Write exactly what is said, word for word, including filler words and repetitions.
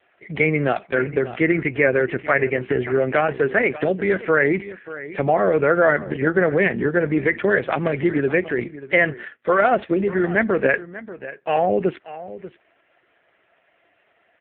gaining up. They're they're getting together to fight against Israel. And God says, hey, don't be afraid. Tomorrow they're going, you're going to win. You're going to be victorious. I'm going to give you the victory. And for us, we need to remember that all this, all this